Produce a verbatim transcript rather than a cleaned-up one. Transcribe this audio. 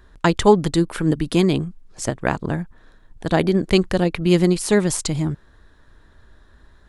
"I told the Duke from the beginning," said Rattler, "that I didn't think that I could be of any service to him."